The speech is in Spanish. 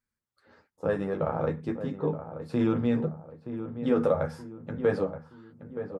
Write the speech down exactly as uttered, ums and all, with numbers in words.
Entonces ahí dije, lo voy a dejar ahí quietico, seguí durmiendo y otra vez empezó.